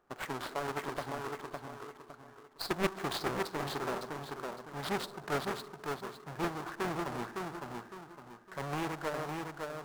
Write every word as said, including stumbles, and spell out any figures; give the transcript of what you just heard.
Submit yourself to God. Resist the devil. He will flee from you. Come near God.